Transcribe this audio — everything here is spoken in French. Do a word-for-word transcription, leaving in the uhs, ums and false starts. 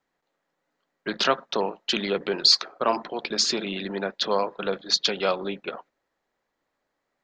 Le Traktor Tcheliabinsk remporte les séries éliminatoires de la Vyschaïa Liga.